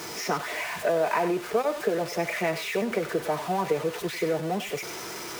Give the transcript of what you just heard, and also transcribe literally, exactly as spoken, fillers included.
Ça. Euh, à l'époque, lors de sa création, quelques parents avaient retroussé leurs manches.